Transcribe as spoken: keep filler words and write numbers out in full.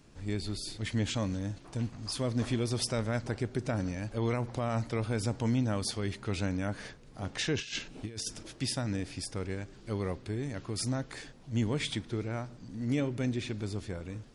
Jezus uśmieszony, ten sławny filozof stawia takie pytanie. Europa trochę zapomina o swoich korzeniach, a krzyż jest wpisany w historię Europy jako znak miłości, która nie obędzie się bez ofiary.